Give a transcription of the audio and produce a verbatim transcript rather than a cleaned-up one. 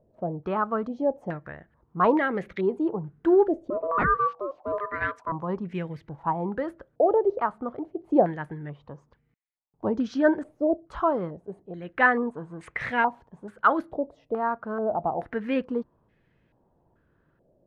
Von der Voltigierzirkel. Mein Name ist Resi und du bist hier richtig, wenn du bereits vom Voltivirus befallen bist oder dich erst noch infizieren lassen möchtest. Voltigieren ist so toll. Es ist Eleganz, es ist Kraft, es ist Ausdrucksstärke, aber auch beweglich.